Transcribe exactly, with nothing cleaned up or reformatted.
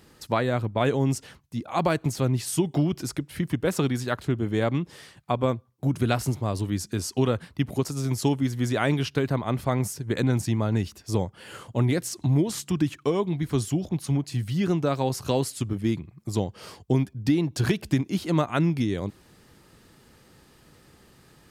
zwei Jahre bei uns, die arbeiten zwar nicht so gut, es gibt viel, viel bessere, die sich aktuell bewerben, aber gut, wir lassen es mal so, wie es ist. Oder die Prozesse sind so, wie wir sie eingestellt haben anfangs, wir ändern sie mal nicht. So. Und jetzt musst du dich irgendwie versuchen zu motivieren, daraus rauszubewegen. So. Und den Trick, den ich immer angehe und